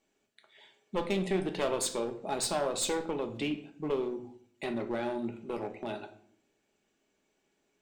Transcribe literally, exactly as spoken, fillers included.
Looking through the telescope, I saw a circle of deep blue and the round little planet.